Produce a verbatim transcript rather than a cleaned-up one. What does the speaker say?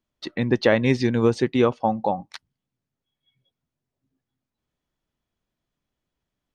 in the Chinese University of Hong Kong.